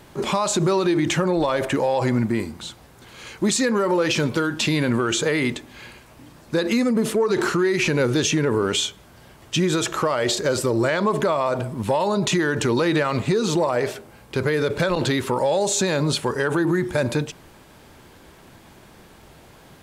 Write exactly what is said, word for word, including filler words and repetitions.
the possibility of eternal life to all human beings. We see in Revelation thirteen and verse eight that even before the creation of this universe, Jesus Christ, as the Lamb of God, volunteered to lay down his life to pay the penalty for all sins for every repentant